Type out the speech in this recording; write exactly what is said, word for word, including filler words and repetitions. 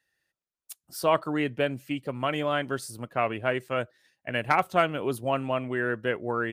Soccer, we had Benfica money line versus Maccabi Haifa. And at halftime, it was one one. We were a bit worried.